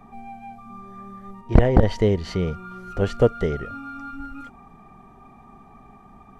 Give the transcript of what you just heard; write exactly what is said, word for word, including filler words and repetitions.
イライラしているし、年取っている。